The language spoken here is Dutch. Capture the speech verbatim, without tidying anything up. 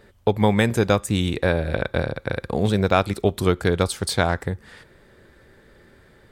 Op momenten dat hij uh, uh, ons inderdaad liet opdrukken, dat soort zaken.